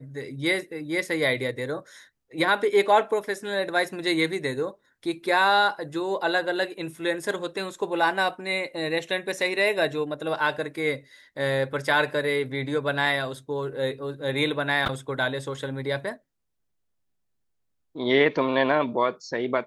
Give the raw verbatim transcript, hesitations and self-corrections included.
ये ये सही आइडिया दे रहे हो। यहाँ पे एक और प्रोफेशनल एडवाइस मुझे ये भी दे दो कि क्या जो अलग अलग इन्फ्लुएंसर होते हैं उसको बुलाना अपने रेस्टोरेंट पे सही रहेगा, जो मतलब आकर के अ, प्रचार करे, वीडियो बनाए, उसको अ, रील बनाया, उसको डाले सोशल मीडिया पे। ये तुमने ना बहुत सही बात